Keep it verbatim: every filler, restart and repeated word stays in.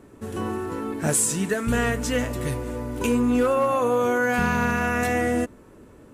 I see the magic in your eyes.